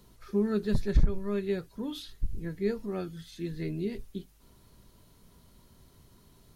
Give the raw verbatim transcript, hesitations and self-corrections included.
Шурӑ тӗслӗ «Шевроле Круз» йӗрке хуралҫисене иккен.